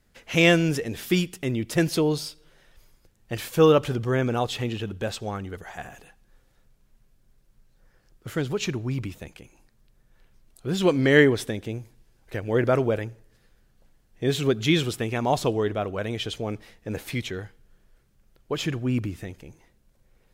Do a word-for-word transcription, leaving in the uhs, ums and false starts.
hands and feet and utensils, and fill it up to the brim, and I'll change it to the best wine you've ever had. But friends, what should we be thinking? Well, this is what Mary was thinking. Okay, I'm worried about a wedding. And this is what Jesus was thinking. I'm also worried about a wedding. It's just one in the future. What should we be thinking?